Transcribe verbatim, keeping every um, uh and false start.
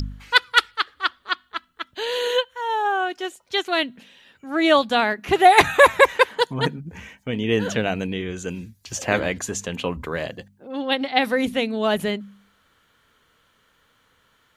oh, just just went real dark there. when, when you didn't turn on the news and just have existential dread. When everything wasn't